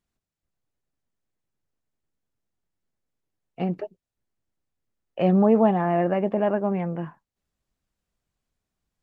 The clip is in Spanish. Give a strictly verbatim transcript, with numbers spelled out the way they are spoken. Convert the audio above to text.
Entonces, es muy buena, de verdad que te la recomiendo.